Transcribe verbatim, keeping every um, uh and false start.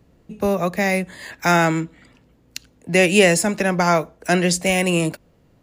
people, okay? Um, there, yeah, something about understanding and